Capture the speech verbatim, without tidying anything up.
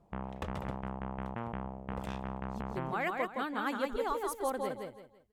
மழை போட்டா நான் எப்படி ஆபீஸ் போறது?